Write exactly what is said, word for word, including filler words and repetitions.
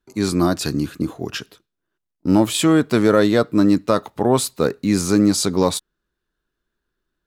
и знать о них не хочет. Но все это, вероятно, не так просто из-за несогласованности.